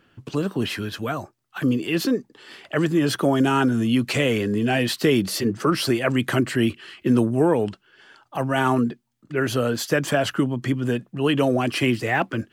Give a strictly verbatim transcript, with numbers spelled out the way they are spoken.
political issue as well. I mean, isn't everything that's going on in the U K and the United States and virtually every country in the world around, there's a steadfast group of people that really don't want change to happen.